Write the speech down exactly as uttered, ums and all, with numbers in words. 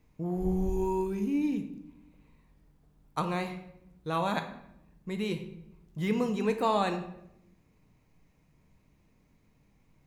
อุ้ยเอาไงเราอะไม่ดียิ้มมึงยิ้มไว้ก่อน